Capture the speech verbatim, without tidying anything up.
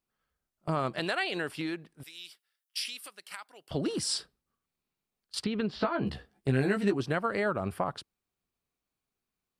Um, and then I interviewed the chief of the Capitol Police, Stephen Sund, in an interview that was never aired on Fox.